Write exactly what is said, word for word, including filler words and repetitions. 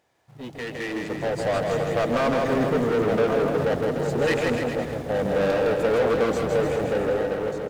E K G is a pulse ox. Chronometry, you couldn't really measure the level of sedation, and uh, if they overdose sensation, they